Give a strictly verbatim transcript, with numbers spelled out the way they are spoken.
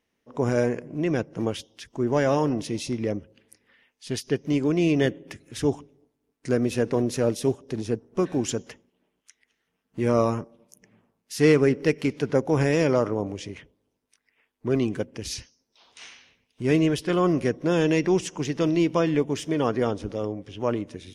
kohe nimetamast, kui vaja on, siis hiljem. Sest et niikuinii need suhtlemised on seal suhteliselt põgusad ja see võib tekitada kohe eelarvamusi mõningates. Ja inimestel ongi, et näe, neid uskusid on nii palju, kus mina tean seda umbes valida, siis